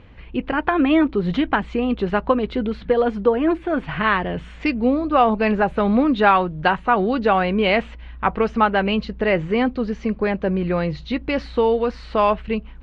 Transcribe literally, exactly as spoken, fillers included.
e tratamentos de pacientes acometidos pelas doenças raras. Segundo a Organização Mundial da Saúde, a O M S, aproximadamente trezentos e cinquenta milhões de pessoas sofrem